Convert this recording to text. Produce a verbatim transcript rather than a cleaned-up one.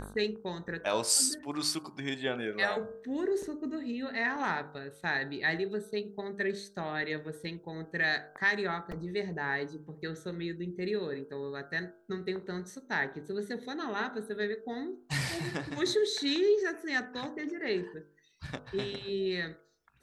Você encontra... É o toda... puro suco do Rio de Janeiro. É lá. O puro suco do Rio, é a Lapa, sabe? Ali você encontra história, você encontra carioca de verdade, porque eu sou meio do interior, então eu até não tenho tanto sotaque. Se você for na Lapa, você vai ver como puxa o X, assim, a torta e a direita. E...